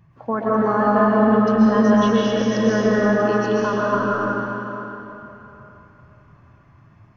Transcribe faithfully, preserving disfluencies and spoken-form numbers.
Recorded live at Wilmington, Massachusetts, during Northeast Comic Con.